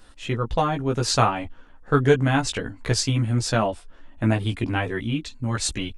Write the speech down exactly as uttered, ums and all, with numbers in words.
she replied with a sigh, her good master, Cassim himself, and that he could neither eat nor speak.